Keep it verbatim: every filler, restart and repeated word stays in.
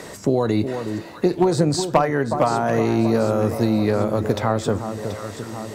forty. It was inspired by uh, the uh, guitars of